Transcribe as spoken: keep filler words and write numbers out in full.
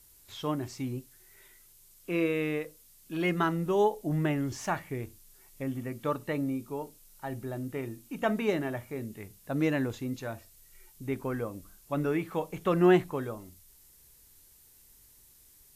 son así, eh, le mandó un mensaje el director técnico al plantel y también a la gente, también a los hinchas de Colón, cuando dijo, esto no es Colón.